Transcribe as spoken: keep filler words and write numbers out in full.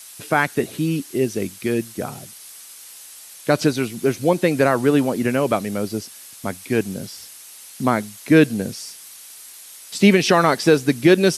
the fact that he is a good God. God says, there's, there's one thing that I really want you to know about me, Moses. My goodness. My goodness. Stephen Charnock says, the goodness